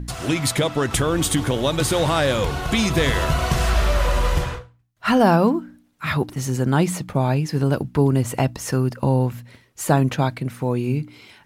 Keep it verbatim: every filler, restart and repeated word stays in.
Leagues Cup returns to Columbus, Ohio. Be there. Hello. I hope this is a nice surprise with a little bonus episode of Soundtracking for you.